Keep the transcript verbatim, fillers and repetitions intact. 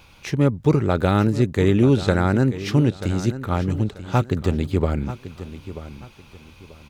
چھُ مےٚ بُرٕ لگان زِ گھریلو زنانن چھُنہٕ تہنٛزِ کامہِ ہُند حق دِنہٕ یِوان۔